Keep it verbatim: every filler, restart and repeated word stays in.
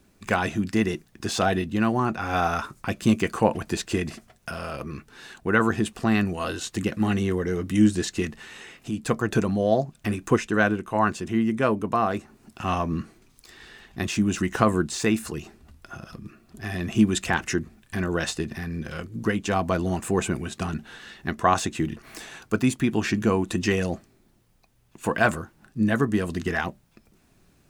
guy who did it decided, you know what, uh, I can't get caught with this kid. Um, whatever his plan was to get money or to abuse this kid, he took her to the mall and he pushed her out of the car and said, here you go, goodbye. Um, and she was recovered safely. Um, and he was captured and arrested, and a great job by law enforcement was done and prosecuted. But these people should go to jail forever, never be able to get out.